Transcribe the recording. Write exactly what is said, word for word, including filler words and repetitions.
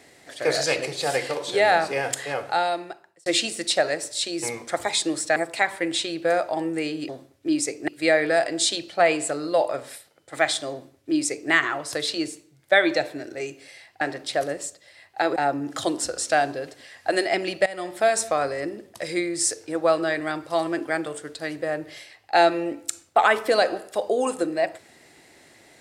Because I say, Shade Coxon. Yeah. yeah, yeah. Um, so she's the cellist. She's mm. professional stuff. We have Catherine Schieber on the music viola, and she plays a lot of professional music now. So she is very definitely and a cellist, uh, um, concert standard. And then Emily Benn on first violin, who's you know, well known around Parliament, granddaughter of Tony Benn. Um, but I feel like for all of them, they're